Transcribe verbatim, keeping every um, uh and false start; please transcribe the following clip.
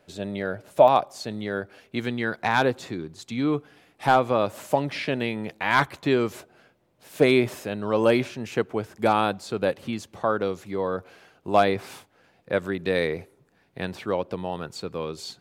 and your thoughts and your even your attitudes? Do you have a functioning, active faith and relationship with God so that He's part of your life every day and throughout the moments of those